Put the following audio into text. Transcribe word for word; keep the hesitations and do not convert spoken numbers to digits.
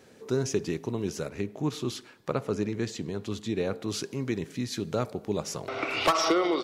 A importância de economizar recursos para fazer investimentos diretos em benefício da população. Passamos